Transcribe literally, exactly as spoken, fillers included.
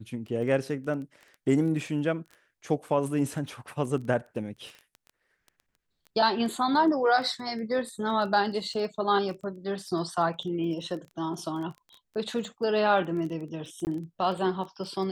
Çünkü ya gerçekten benim düşüncem çok fazla insan çok fazla dert demek. Ya insanlarla uğraşmayabilirsin ama bence şey falan yapabilirsin o sakinliği yaşadıktan sonra. Ve çocuklara yardım edebilirsin. Bazen hafta sonu